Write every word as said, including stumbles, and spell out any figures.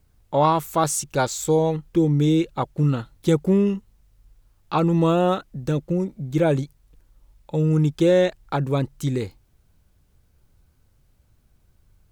ɔafa sika sɔɔ tome akuna. Kɛɛkun anuma dankun jirali ɔwunikɛ aduan tilɛ.